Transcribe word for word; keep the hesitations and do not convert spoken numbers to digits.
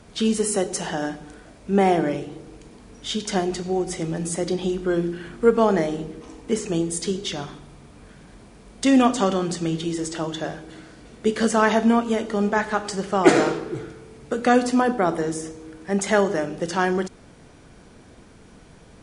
Jesus said to her, "Mary." She turned towards him and said in Hebrew, "Rabboni," this means teacher. "Do not hold on to me," Jesus told her, "because I have not yet gone back up to the Father, but go to my brothers and tell them that I am returning."